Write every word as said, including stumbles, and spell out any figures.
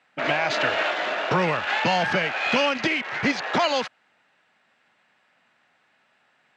Master, Brewer, ball fake, going deep. He's Carlos.